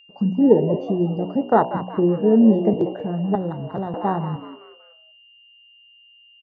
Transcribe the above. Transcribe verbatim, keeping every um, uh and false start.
คนที่เหลือในทีมแล้วค่อยกลับมาคุยเรื่องนี้กันอีกครั้งวันหลังก็แล้วกัน